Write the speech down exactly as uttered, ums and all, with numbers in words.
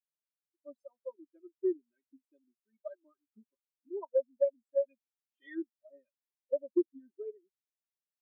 The first cell phone was demonstrated in nineteen seventy-three by Martin Cooper. You know what wasn't demonstrated? Shared plans. Over fifty years later,